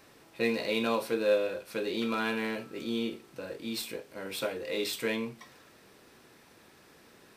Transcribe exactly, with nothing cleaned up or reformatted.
hitting the A note for the for the E minor, the E the E string or sorry the A string.